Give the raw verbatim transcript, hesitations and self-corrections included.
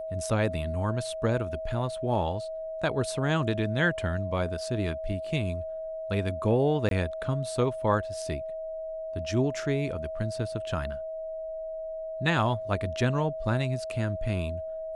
Inside the enormous spread of the palace walls, that were surrounded in their turn by the city of Peking, lay the goal they had come so far to seek, the jewel tree of the Princess of China. Now, like a general planning his campaign,